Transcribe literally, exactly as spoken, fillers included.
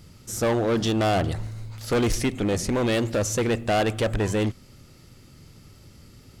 Sessão ordinária. Solicito nesse momento a secretária que apresente